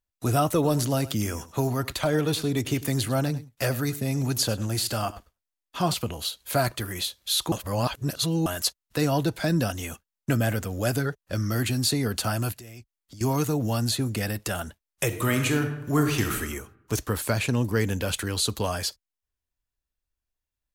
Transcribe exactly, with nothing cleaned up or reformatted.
Without the ones like you, who work tirelessly to keep things running, everything would suddenly stop. Hospitals, factories, schools, they all depend on you. No matter the weather, emergency, or time of day, you're the ones who get it done. At Grainger, we're here for you with professional-grade industrial supplies.